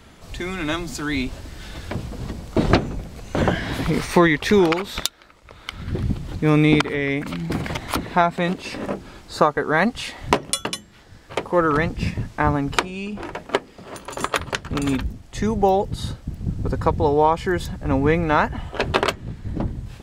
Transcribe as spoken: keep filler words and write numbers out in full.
Tune an M three. For your tools, you'll need a half inch socket wrench, quarter inch Allen key. You'll need two bolts with a couple of washers and a wing nut.